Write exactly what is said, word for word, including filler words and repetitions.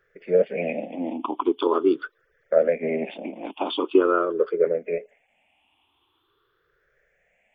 en, en concreto a D I F, ¿vale? Que está asociada, lógicamente,